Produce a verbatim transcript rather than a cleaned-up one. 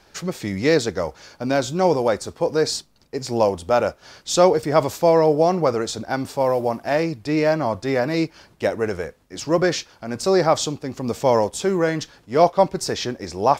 from a few years ago, and there's no other way to put this, it's loads better. So if you have a four oh one, whether it's an M four oh one A, D N or D N E, get rid of it. It's rubbish, and until you have something from the four oh two range, your competition is laughing